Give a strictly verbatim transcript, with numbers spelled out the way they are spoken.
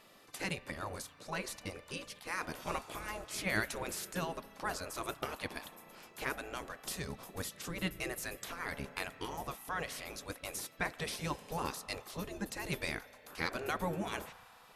Teddy Bear was placed in each cabin on a pine chair to instill the presence of an occupant. Cabin number two was treated in its entirety and all the furnishings with Inspector Shield Plus, including the teddy bear. Cabin number one